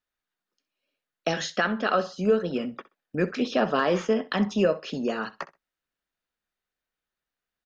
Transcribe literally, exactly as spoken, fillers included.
Er stammte aus Syrien, möglicherweise Antiochia.